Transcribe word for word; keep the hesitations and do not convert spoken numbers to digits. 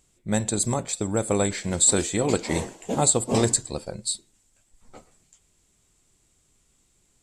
meant as much the revelation of sociology as of political events.